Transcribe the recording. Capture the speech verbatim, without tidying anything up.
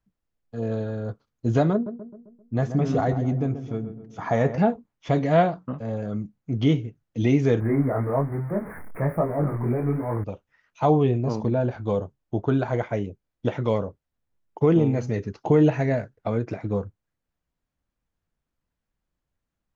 آه، زمن ناس ماشية عادي جدا في في حياتها، فجأة آم، جه ليزر ري عملاق جدا، كسر الأرض كلها لون أخضر، حول الناس اه كلها لحجارة، وكل حاجة حية لحجارة. كل اه الناس ماتت، كل حاجة اتحولت لحجارة.